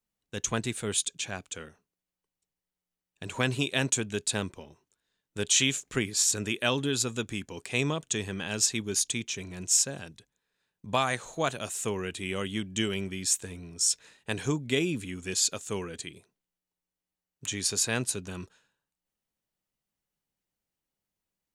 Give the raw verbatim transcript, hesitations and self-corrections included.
The twenty-first chapter. And when he entered the temple, the chief priests and the elders of the people came up to him as he was teaching, and said, By what authority are you doing these things, and who gave you this authority? Jesus answered them,